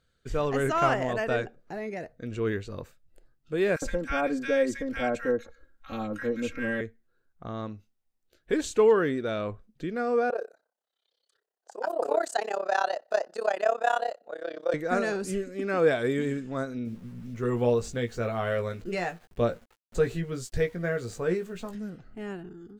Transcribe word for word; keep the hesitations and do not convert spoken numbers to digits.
Celebrated Commonwealth Day. I didn't, I didn't get it. Enjoy yourself. But yeah, Saint Patty's Day, Saint Patrick, uh, great missionary. Um, his story, though, do you know about it? Of course I know about it, but do I know about it? Like, like, Who knows? You, you know, yeah, he, he went and drove all the snakes out of Ireland. Yeah. But it's like he was taken there as a slave or something? Yeah, I don't know.